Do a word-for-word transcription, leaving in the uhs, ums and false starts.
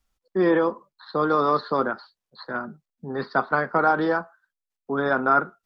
pero solo dos horas. O sea, en esa franja horaria pude andar